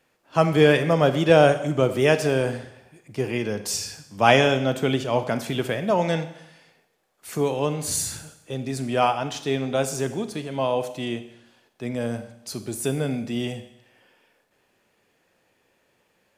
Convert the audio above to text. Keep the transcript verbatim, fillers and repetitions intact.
haben wir immer mal wieder über Werte geredet, weil natürlich auch ganz viele Veränderungen für uns in diesem Jahr anstehen. Und da ist es ja gut, sich immer auf die Dinge zu besinnen, die